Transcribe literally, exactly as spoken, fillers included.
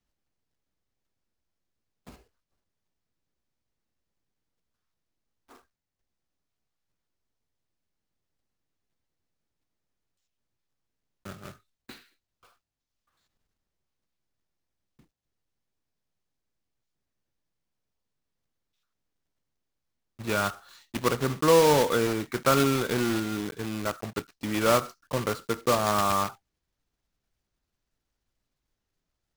Ajá. Ya. Y por ejemplo, eh, ¿qué tal el, el- la competitividad con respecto a...